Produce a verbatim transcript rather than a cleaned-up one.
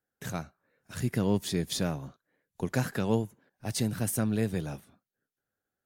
איתך, הכי קרוב שאפשר. כל כך קרוב עד שאינך שם לב אליו.